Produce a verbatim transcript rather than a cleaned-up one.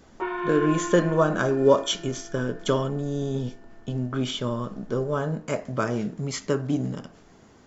The recent one I watch is uh, Johnny English orh the one act by Mister Bean ah